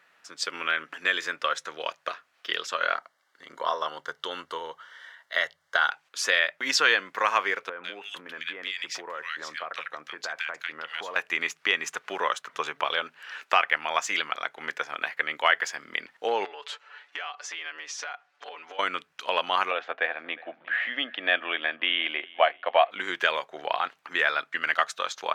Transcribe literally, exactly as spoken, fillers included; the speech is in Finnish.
nyt semmoinen neljätoista vuotta kilsoja niin kuin alla, mutta tuntuu, että se isojen rahavirtojen muuttuminen pieniksi puroiksi on tarkoittanut sitä, että kaikki myös huolehtii niistä pienistä puroista tosi paljon tarkemmalla silmällä kuin mitä se on ehkä niin kuin aikaisemmin ollut. Ja siinä missä on voinut olla mahdollista tehdä niin kuin hyvinkin edullinen diili vaikkapa lyhyt elokuvaan vielä kymmenen kaksitoista